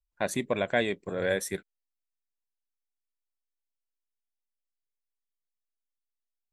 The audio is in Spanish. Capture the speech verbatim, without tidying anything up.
así por la calle, podría decir.